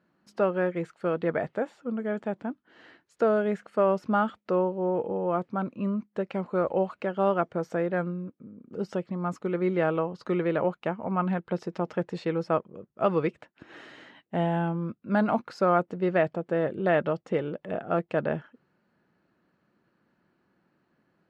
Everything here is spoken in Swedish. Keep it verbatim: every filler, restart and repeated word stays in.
större risk för diabetes under graviditeten. Större risk för smärtor och, och att man inte kanske orkar röra på sig i den utsträckning man skulle vilja eller skulle vilja orka om man helt plötsligt har trettio kilos övervikt. Um, men också att vi vet att det leder till ökade